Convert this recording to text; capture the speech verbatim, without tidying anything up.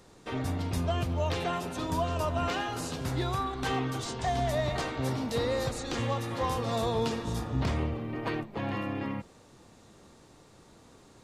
That will come to all of us. You'll not stay. This is what follows.